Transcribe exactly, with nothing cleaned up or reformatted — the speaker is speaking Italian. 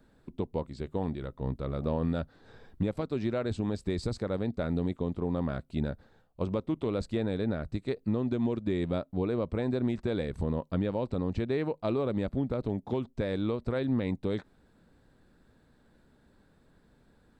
Tutto pochi secondi, racconta la donna. Mi ha fatto girare su me stessa scaraventandomi contro una macchina. Ho sbattuto la schiena e le natiche, non demordeva, voleva prendermi il telefono. A mia volta non cedevo, allora mi ha puntato un coltello tra il mento e il